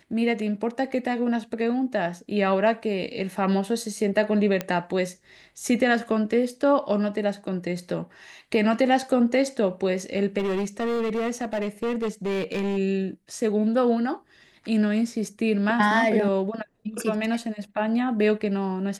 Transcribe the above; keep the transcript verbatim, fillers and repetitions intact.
Mira, ¿te importa que te haga unas preguntas? Y ahora que el famoso se sienta con libertad, pues si te las contesto o no te las contesto. Que no te las contesto, pues el periodista debería desaparecer desde el segundo uno y no insistir más, ¿no? Ah, yo Pero bueno, por lo insisto. menos en España veo que no, no es